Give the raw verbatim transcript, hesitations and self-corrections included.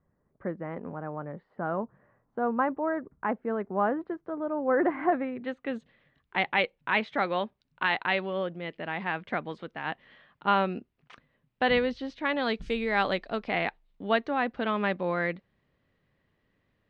present and what I want to show. So my board, I feel like, was just a little word heavy just because I, I, I struggle. I, I will admit that I have troubles with that. Um, but it was just trying to like figure out like, okay, what do I put on my board